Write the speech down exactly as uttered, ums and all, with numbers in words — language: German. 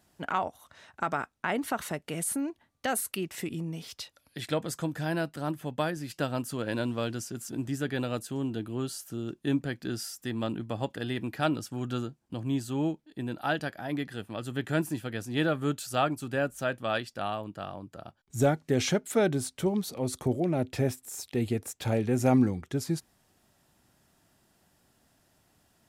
auch. Aber einfach vergessen, das geht für ihn nicht. Ich glaube, es kommt keiner dran vorbei, sich daran zu erinnern, weil das jetzt in dieser Generation der größte Impact ist, den man überhaupt erleben kann. Es wurde noch nie so in den Alltag eingegriffen. Also wir können es nicht vergessen. Jeder wird sagen, zu der Zeit war ich da und da und da. Sagt der Schöpfer des Turms aus Corona-Tests, der jetzt Teil der Sammlung des Historikers